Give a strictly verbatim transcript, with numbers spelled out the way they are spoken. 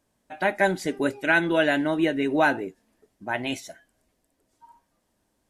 Atacan secuestrando a la novia de Wade, Vanessa.